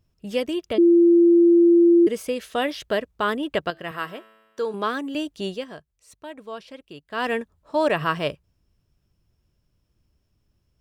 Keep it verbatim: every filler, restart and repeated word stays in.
यदि टंकी से फर्श पर पानी टपक रहा है तो मान लें कि यह स्पड वॉशर के कारण हो रहा है।